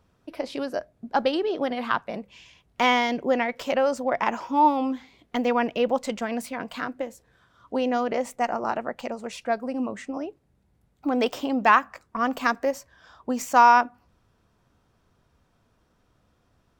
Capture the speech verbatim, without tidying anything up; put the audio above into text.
because she was a, a baby when it happened. And when our kiddos were at home and they weren't able to join us here on campus, we noticed that a lot of our kiddos were struggling emotionally. When they came back on campus, we saw